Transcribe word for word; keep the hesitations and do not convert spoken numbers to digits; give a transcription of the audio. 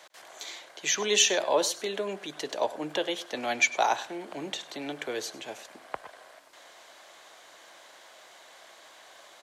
Die schulische Ausbildung bietet auch Unterricht der neuen Sprachen und den Naturwissenschaften.